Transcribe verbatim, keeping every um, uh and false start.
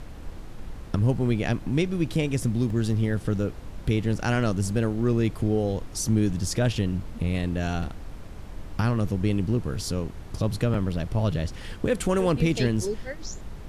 I'm hoping we get, maybe we can get some bloopers in here for the patrons. I don't know. This has been a really cool, smooth discussion, and uh, I don't know if there'll be any bloopers. So, Club Scum members, I apologize. We have twenty-one patrons. Bloopers?